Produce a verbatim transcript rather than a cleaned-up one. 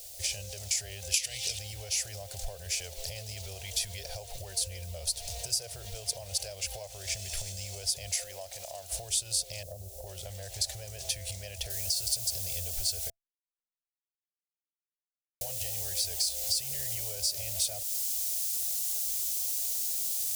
demonstrated the strength of the U S Sri Lanka partnership and the ability to get help where it's needed most. This effort builds on established cooperation between the U S and Sri Lankan armed forces and underscores America's commitment to humanitarian assistance in the Indo-Pacific. On January sixth, senior U S and South